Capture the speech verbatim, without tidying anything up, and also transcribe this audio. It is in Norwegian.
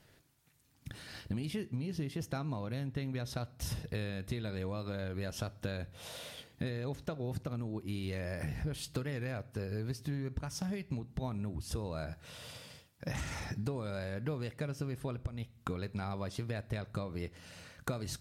Det er mye, mye som ikke stemmer, og det er en ting vi har sett eh, tidligere i år. Vi har sett eh, oftere og oftere nå i eh, høst, og det er det at eh, hvis du presser høyt mot Brann nå, så eh, da, da virker det som vi får litt panikk og litt nerver, ikke vet helt hva vi, hva vi